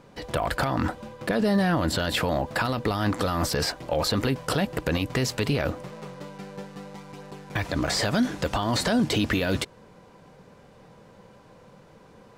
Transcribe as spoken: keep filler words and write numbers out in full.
dot com. Go there now and search for colorblind glasses, or simply click beneath this video. At number seven, the Power Stone T P O